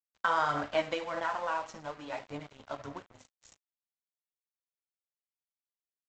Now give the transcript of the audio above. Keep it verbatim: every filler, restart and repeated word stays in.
Um, and they were not allowed to know the identity of the witnesses.